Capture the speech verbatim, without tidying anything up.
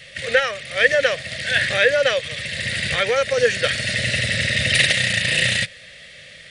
Não, ainda não. É. Ainda não. Agora pode ajudar.